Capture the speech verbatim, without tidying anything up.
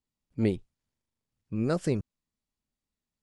Me. Nothing.